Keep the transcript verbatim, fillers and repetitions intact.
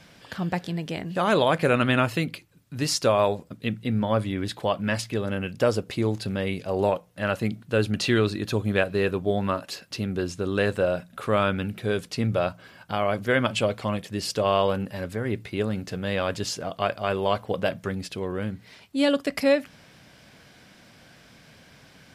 come back in again. Yeah, I like it. And I mean, I think this style, in, in my view, is quite masculine, and it does appeal to me a lot. And I think those materials that you're talking about there, the walnut timbers, the leather, chrome and curved timber, are very much iconic to this style and, and are very appealing to me. I just I, I like what that brings to a room. Yeah, look, the curved